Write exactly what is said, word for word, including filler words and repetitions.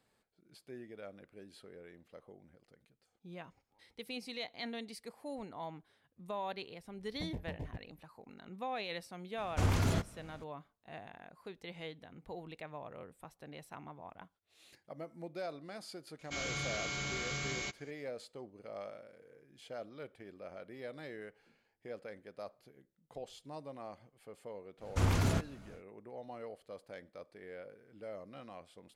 stiger den i pris så är det inflation helt enkelt. Ja, det finns ju ändå en diskussion om vad det är som driver den här inflationen. Vad är det som gör att priserna då eh, skjuter i höjden på olika varor fastän det är samma vara? Ja, men modellmässigt så kan man ju säga att det, det är tre stora källor till det här. Det ena är ju helt enkelt att kostnaderna för företag stiger, och då har man ju oftast tänkt att det är lönerna som